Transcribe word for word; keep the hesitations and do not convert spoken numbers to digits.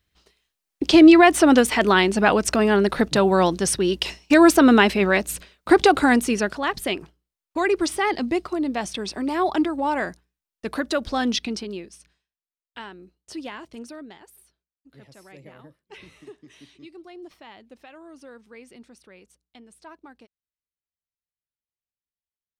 Kim, you read some of those headlines about what's going on in the crypto world this week. Here were some of my favorites. Cryptocurrencies are collapsing. forty percent of Bitcoin investors are now underwater. The crypto plunge continues. Um, so yeah, things are a mess in crypto yes, right now. You can blame the Fed. The Federal Reserve raised interest rates, and the stock market